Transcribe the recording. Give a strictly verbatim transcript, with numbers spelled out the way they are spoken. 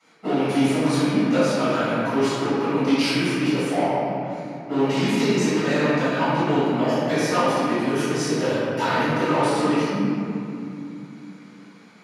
Und wie funktioniert das bei deiner Kursgruppe und in schriftlicher Form? Und hilft dir diese Klärung dein Angebot noch besser auf die Bedürfnisse der Teilnehmenden auszurichten?